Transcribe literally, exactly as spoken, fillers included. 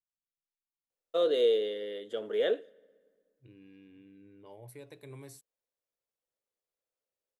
De John Briel. Mm, no, fíjate que no me...